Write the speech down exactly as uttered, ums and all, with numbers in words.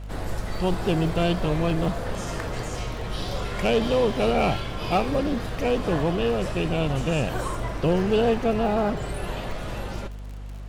撮ってみたいと思います。会場からあんまり近いとご迷惑になるので、どんぐらいかな